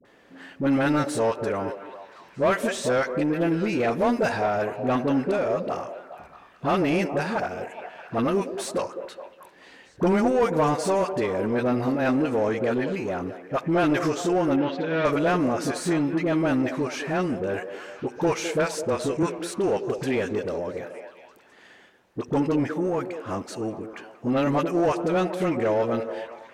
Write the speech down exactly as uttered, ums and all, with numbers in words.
Men männen sa till dem: varför söker ni den levande här bland de döda? Han är inte här, han har uppstått. Kom ihåg vad han sa till er medan han ännu var i Galileen, att människosonen måste överlämnas i syndiga människors händer och korsfästas och uppstå på tredje dagen. Då kom de ihåg hans ord, och när de hade återvänt från graven